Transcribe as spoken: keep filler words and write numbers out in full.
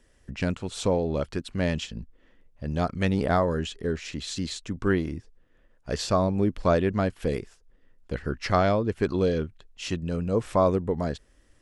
Her gentle soul left its mansion, and not many hours ere she ceased to breathe, I solemnly plighted my faith that her child, if it lived, should know no father but myself.